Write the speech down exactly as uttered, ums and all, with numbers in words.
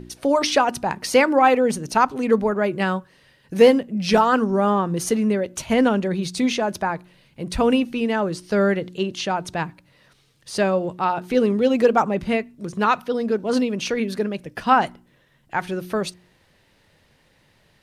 It's four shots back. Sam Ryder is at the top leaderboard right now. Then Jon Rahm is sitting there at ten under. He's two shots back. And Tony Finau is third at eight shots back. So uh, feeling really good about my pick. Was not feeling good. Wasn't even sure he was going to make the cut after the first